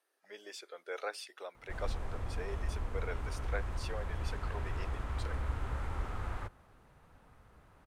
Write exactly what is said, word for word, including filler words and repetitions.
Millised on terrassiklambri kasutamise eelised võrreldes traditsioonilise kruvikinnitusega?